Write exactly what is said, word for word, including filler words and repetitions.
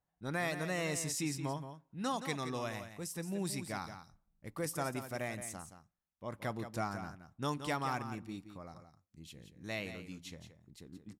Non è, non è sessismo? No che non lo è, questa è musica. E questa è la differenza. Porca puttana, non chiamarmi piccola. Dice, lei lo dice.